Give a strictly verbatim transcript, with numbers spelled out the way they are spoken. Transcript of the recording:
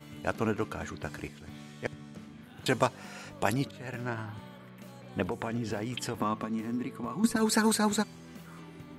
Já to nedokážu tak rychle. Třeba paní Černá, nebo paní Zajícová, paní Hendriková. Husa, husa, husa, husa.